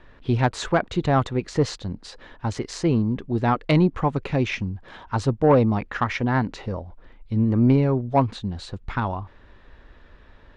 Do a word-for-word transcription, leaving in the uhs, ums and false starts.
He had swept it out of existence, as it seemed, without any provocation, as a boy might crush an ant-hill, in the mere wantonness of power.